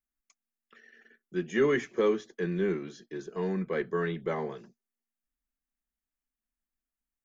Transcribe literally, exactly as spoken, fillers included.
The Jewish Post and News is owned by Bernie Ballin.